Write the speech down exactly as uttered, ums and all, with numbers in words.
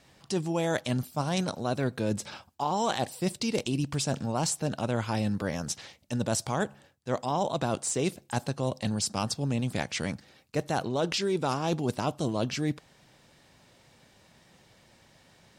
activewear, and fine leather goods, all at fifty to eighty percent less than other high-end brands. And the best part? They're all about safe, ethical, and responsible manufacturing. Get that luxury vibe without the luxury.